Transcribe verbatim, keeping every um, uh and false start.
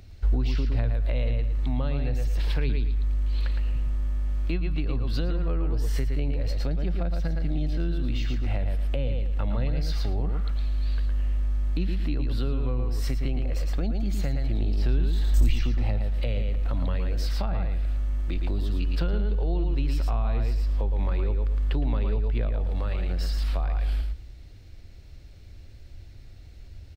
we should have added minus three. If the observer was sitting as twenty-five centimeters, we should have added a minus four. If the observer was sitting as twenty centimeters, we should have added a minus five, because we turned all these eyes of myop to myopia of minus five.